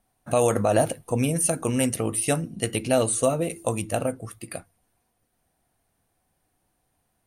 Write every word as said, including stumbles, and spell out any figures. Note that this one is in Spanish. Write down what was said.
La power ballad comienza con una introducción de teclado suave o guitarra acústica.